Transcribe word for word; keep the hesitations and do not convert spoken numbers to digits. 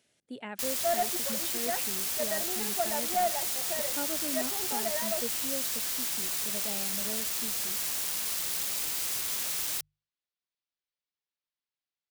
The average height of mature trees throughout the entire park is probably not far from fifty or sixty feet for the diameter of two feet.